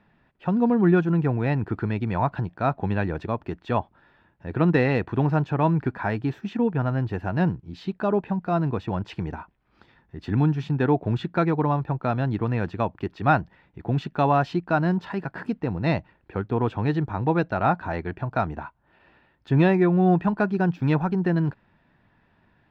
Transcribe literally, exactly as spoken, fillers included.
현금을 물려주는 경우엔 그 금액이 명확하니까 고민할 여지가 없겠죠. 그런데 부동산처럼 그 가액이 수시로 변하는 재산은 이 시가로 평가하는 것이 원칙입니다. 질문 주신 대로 공시가격으로만 평가하면 이론의 여지가 없겠지만 공시가와 시가는 차이가 크기 때문에 별도로 정해진 방법에 따라 가액을 평가합니다. 증여의 경우 평가기간 중에 확인되는